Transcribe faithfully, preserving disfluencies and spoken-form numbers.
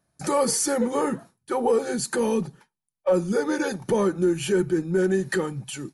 thus similar to what is called a limited partnership in many countries.